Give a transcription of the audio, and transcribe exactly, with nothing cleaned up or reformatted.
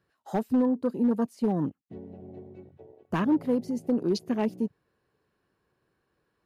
Hoffnung durch Innovation. Darmkrebs ist in Österreich die